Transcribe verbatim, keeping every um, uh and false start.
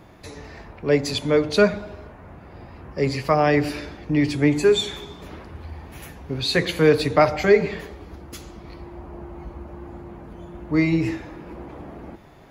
Latest motor, eighty-five newton meters, with a six thirty battery. We